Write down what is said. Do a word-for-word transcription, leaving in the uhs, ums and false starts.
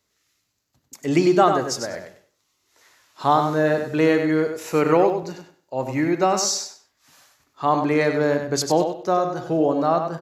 lidandets väg. Han blev ju förrådd av Judas. Han blev bespottad, hånad,